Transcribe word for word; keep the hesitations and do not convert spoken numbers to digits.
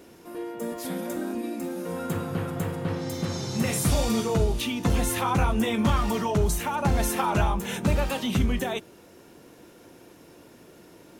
내 손으로 기도할 사람, 내 마음으로 사랑할 사람, 내가 가진 힘을 다해